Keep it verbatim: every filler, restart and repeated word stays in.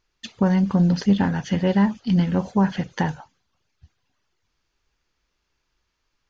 pueden conducir a la ceguera en el ojo afectado.